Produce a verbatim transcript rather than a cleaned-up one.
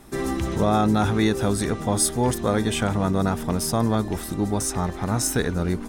و نحوه توزیع پاسپورت برای شهروندان افغانستان و گفتگو با سرپرست اداره